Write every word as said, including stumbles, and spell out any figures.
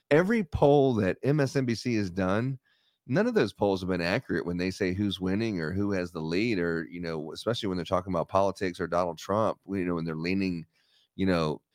every poll that M S N B C has done, none of those polls have been accurate when they say who's winning or who has the lead, or, you know, especially when they're talking about politics or Donald Trump, you know, when they're leaning, you know,